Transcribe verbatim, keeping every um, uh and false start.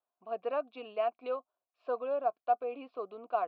भद्रक जिल्ल्यांतल्यो सगळ्यो रक्तपेढी सोदून काड.